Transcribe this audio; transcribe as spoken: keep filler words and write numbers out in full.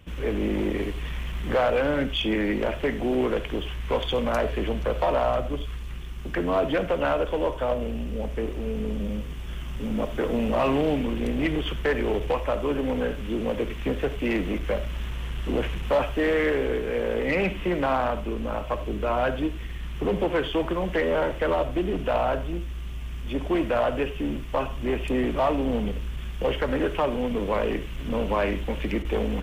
ele garante, assegura que os profissionais sejam preparados, porque não adianta nada colocar um, uma, um, uma, um aluno de nível superior, portador de uma, de uma deficiência física, para ser é, ensinado na faculdade por um professor que não tem aquela habilidade de cuidar desse, desse aluno. Logicamente, esse aluno vai, não vai conseguir ter um